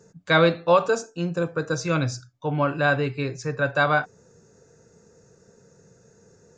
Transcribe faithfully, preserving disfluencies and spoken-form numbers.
Caben otras interpretaciones, como la de que se trataba